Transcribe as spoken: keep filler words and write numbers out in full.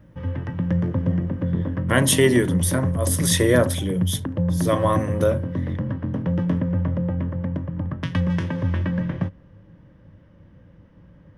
Ben şey diyordum, sen asıl şeyi hatırlıyor musun? Zamanında